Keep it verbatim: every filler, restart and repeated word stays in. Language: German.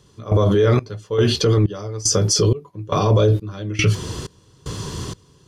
aber während der feuchteren Jahreszeit zurück und bearbeiten heimische Pflanzen.